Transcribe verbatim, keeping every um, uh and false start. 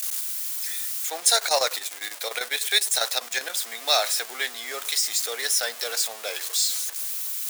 თუმცა ქალაქის ვიზიტორებისთვის ცათამბჯენებს მიღმა არსებული ნიუ-იორკის ისტორია საინტერესო უნდა იყოს.